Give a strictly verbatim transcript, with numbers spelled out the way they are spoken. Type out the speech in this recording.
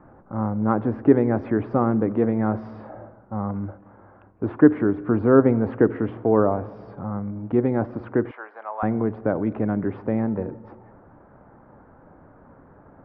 um, not just giving us your Son, but giving us um, the Scriptures, preserving the Scriptures for us, um, giving us the Scriptures in a language that we can understand it.